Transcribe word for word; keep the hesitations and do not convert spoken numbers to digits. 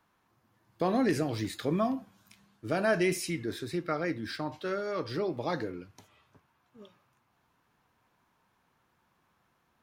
Pendant les enregistrements, Vanna décide de se séparer du chanteur Joe Bragel.